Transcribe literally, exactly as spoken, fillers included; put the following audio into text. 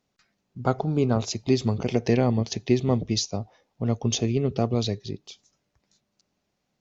Va combinar el ciclisme en carretera amb el ciclisme en pista, on aconseguí notables èxits.